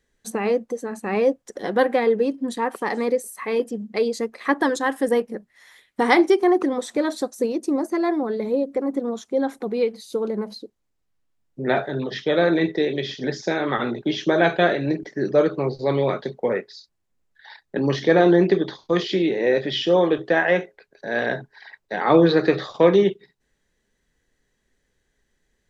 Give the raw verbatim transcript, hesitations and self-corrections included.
ساعات تسع ساعات برجع البيت مش عارفة أمارس حياتي بأي شكل، حتى مش عارفة أذاكر. فهل دي كانت المشكلة في شخصيتي مثلا، ولا هي كانت المشكلة في طبيعة الشغل نفسه؟ لا، المشكلة ان انت مش لسه ما عندكيش ملكة ان انت تقدري تنظمي وقتك كويس. المشكلة ان انت بتخشي آه، في الشغل بتاعك، آه، عاوزة تدخلي